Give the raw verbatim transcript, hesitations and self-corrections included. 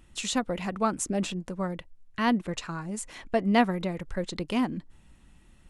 Sir Shepherd had once mentioned the word advertise, but never dared approach it again.